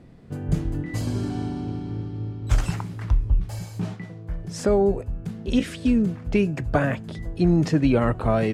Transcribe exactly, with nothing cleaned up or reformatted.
So, if you dig back into the archive